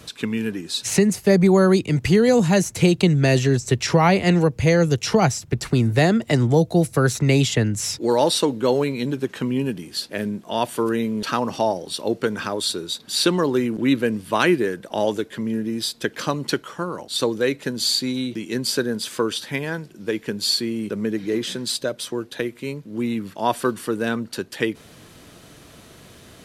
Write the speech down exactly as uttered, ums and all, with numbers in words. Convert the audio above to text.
communities. Since February, Imperial has taken measures to try and repair the trust between them and local First Nations. We're also going into the communities and offering town halls, open houses. Similarly, we've invited all the communities to come to Curl so they can see the incidents firsthand. They can see the mitigation steps we're taking. We've offered for them to take